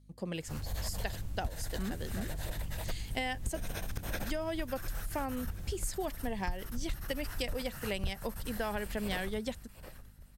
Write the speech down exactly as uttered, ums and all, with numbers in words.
kommer liksom stötta oss vidare vidare. Eh, så att jag har jobbat fan pisshårt med det här jättemycket och jättelänge, och idag har det premiär och jag är jätte